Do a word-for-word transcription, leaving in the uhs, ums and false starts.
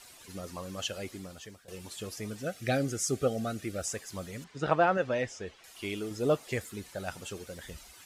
מהזמן ממה שראיתי מאנשים אחרים שעושים את זה, גם אם זה סופר רומנטי והסקס מדהים, וזה חוויה מבאסת, כאילו זה לא כיף להתקלח בשירות הנכים.